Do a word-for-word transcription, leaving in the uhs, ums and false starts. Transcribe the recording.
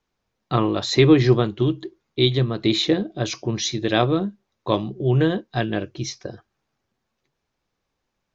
En la seva joventut ella mateixa es considerava com una anarquista.